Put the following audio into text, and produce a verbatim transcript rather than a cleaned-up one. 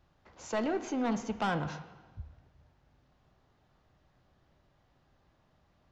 Салют, Семен Степанов!